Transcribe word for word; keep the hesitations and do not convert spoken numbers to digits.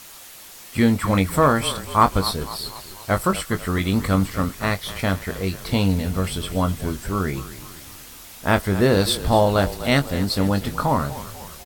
June twenty-first, opposites. Our first scripture reading comes from Acts chapter eighteen and verses one through three. After this, Paul left Athens and went to Corinth.